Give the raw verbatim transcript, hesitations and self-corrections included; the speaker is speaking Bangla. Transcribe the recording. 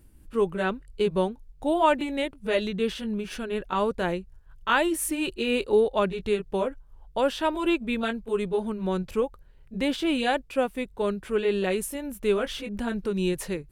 প্রোগ্রাম এবং কোঅর্ডিনেট ভ্যালিডেশন মিশনের আওতায় আইসিএও অডিটের পর অসামরিক বিমান পরিবহন মন্ত্রক দেশে এয়ার ট্রাফিক কন্ট্রোলের লাইসেন্স দেওয়ার সিদ্ধান্ত নিয়েছে।